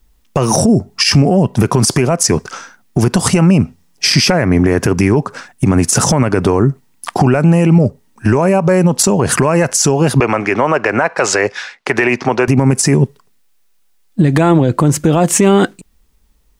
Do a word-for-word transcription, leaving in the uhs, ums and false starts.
פרחו שמועות וקונספירציות, ובתוך ימים, שישה ימים ליתר דיוק, עם הניצחון הגדול, כולן נעלמו. לא היה בהן עוד צורך, לא היה צורך במנגנון הגנה כזה כדי להתמודד עם המציאות. לגמרי, קונספירציה